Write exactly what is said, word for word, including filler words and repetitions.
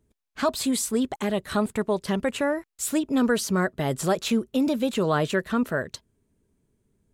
Helps you sleep at a comfortable temperature? Sleep Number smart beds let you individualize your comfort.